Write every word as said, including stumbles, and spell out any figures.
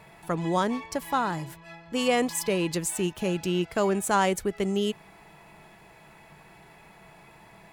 from one to five. The end stage of C K D coincides with the need